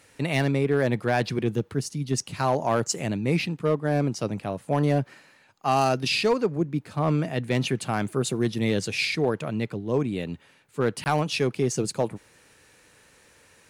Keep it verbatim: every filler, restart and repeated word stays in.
an animator and a graduate of the prestigious Cal Arts Animation Program in Southern California. Uh, the show that would become Adventure Time first originated as a short on Nickelodeon for a talent showcase that was called